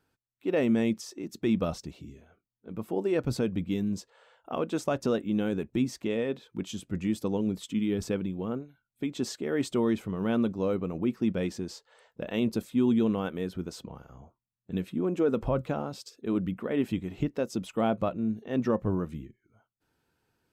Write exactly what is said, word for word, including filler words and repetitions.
G'day mates, it's B-Buster here. And before the episode begins, I would just like to let you know that Be Scared, which is produced along with Studio seventy-one, features scary stories from around the globe on a weekly basis that aim to fuel your nightmares with a smile. And if you enjoy the podcast, it would be great if you could hit that subscribe button and drop a review.